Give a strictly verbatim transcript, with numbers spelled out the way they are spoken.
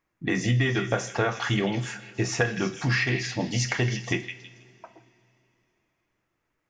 Les idées de Pasteur triomphent et celles de Pouchet sont discréditées.